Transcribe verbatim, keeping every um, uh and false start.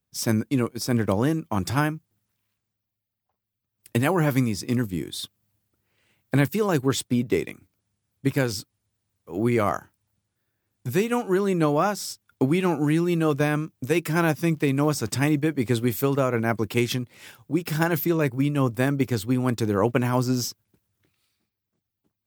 send, you know, send it all in on time. And now we're having these interviews. And I feel like we're speed dating because we are. They don't really know us. We don't really know them. They kind of think they know us a tiny bit because we filled out an application. We kind of feel like we know them because we went to their open houses.